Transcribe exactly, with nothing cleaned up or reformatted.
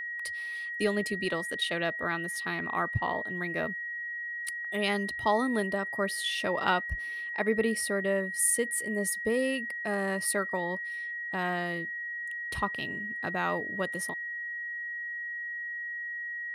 The only two Beatles that showed up around this time are Paul and Ringo. And Paul and Linda, of course, show up. Everybody sort of sits in this big uh, circle uh, talking about what this